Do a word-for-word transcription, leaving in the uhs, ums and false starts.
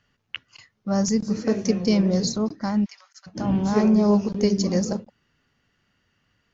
bazi gufata ibyemezo kandi bafata umwanya wo gutekereza kure